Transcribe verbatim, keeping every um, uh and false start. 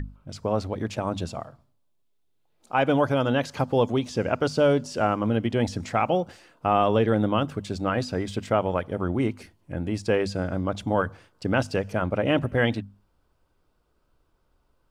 as well as what your challenges are. I've been working on the next couple of weeks of episodes. Um, I'm going to be doing some travel uh, later in the month, which is nice. I used to travel like every week, and these days uh, I'm much more domestic, um, but I am preparing to